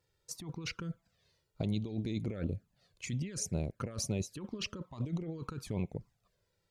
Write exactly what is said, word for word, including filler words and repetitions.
стеклышко. Они долго играли. Чудесное красное стеклышко подыгрывало котенку.